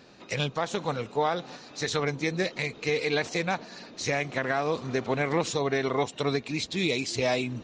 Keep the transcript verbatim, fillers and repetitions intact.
en el paso, con el cual se sobreentiende que en la escena se ha encargado de ponerlo sobre el rostro de Cristo y ahí se ha